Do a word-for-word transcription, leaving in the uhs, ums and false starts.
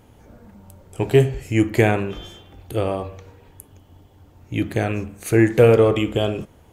Okay, you can uh, you can filter, or you can